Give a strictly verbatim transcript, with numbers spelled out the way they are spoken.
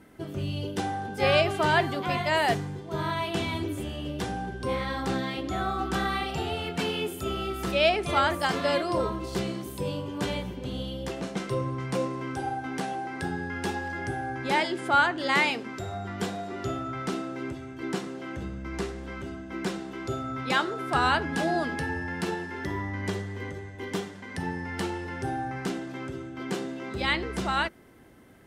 J for Jupiter. Y and Z. Now I know my A B Cs. K for Kangaroo. Won't you sing with me? L for Lime. M for Moon. N for